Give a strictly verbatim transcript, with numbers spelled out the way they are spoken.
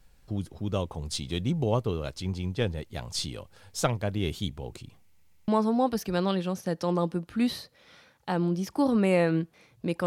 呼呼到空气，就你无法度来真正这样的氧气哦，上到你的肺部去。Moins en moins parce que maintenant les gens s'attendent un peu plus à mon discours, mais, mais quand